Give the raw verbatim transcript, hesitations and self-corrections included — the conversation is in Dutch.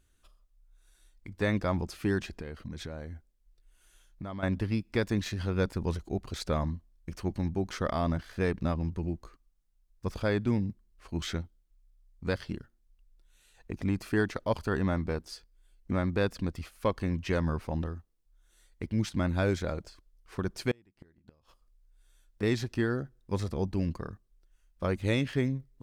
Ik denk aan wat Veertje tegen me zei. Na mijn drie kettingsigaretten was ik opgestaan. Ik trok een boxer aan en greep naar een broek. Wat ga je doen? Vroeg ze. Weg hier. Ik liet Veertje achter in mijn bed. In mijn bed met die fucking jammer van haar. Ik moest mijn huis uit. Voor de tweede keer die dag. Deze keer was het al donker. Waar ik heen ging